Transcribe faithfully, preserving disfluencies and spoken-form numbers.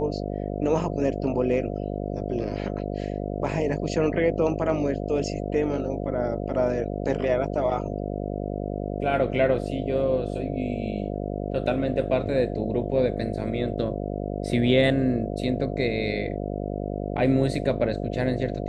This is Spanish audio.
no vas a ponerte un bolero, la plena. Vas a ir a escuchar un reggaetón para mover todo el sistema, ¿no? Para, para perrear hasta abajo. Claro, claro, sí, yo soy totalmente parte de tu grupo de pensamiento. Si bien siento que hay música para escuchar en cierto